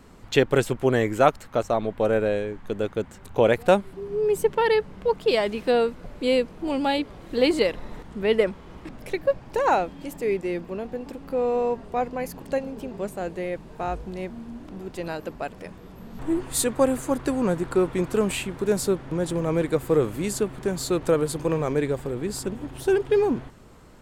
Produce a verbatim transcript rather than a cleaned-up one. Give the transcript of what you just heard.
Ce presupune exact, ca să am o părere cât de cât corectă? Mi se pare ok, adică e mult mai lejer. Vedem. Cred că da, este o idee bună pentru că ar mai scurta din timpul ăsta de a ne duce în altă parte. Mi se pare foarte bun, adică intrăm și putem să mergem în America fără viză, putem să traversăm până în America fără viză, să ne, să ne plimbăm.